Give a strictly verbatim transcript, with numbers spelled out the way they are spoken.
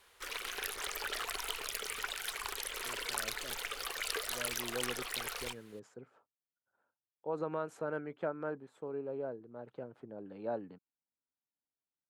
Biraz yolladık konuşamıyorum diye sırf. O zaman sana mükemmel bir soruyla geldim. Erken finalle geldim.